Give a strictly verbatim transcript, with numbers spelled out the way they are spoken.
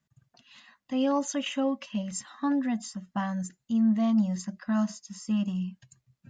They also showcase hundreds of bands in venues across the city.